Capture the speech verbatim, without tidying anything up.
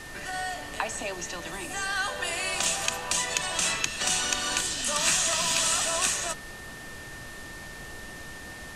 I say we steal the rings.